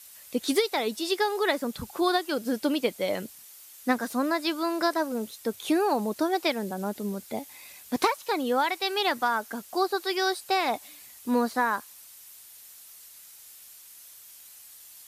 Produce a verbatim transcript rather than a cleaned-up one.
で、気づいたらいちじかんぐらいその特報だけをずっと見てて、なんかそんな自分が多分きっとキュンを求めてるんだなと思って。まあ、確かに言われてみれば、学校卒業して、もうさ、